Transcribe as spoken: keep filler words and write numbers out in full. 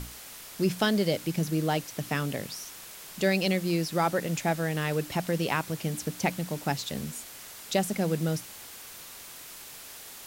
We funded it because we liked the founders. During interviews, Robert and Trevor and I would pepper the applicants with technical questions. Jessica would most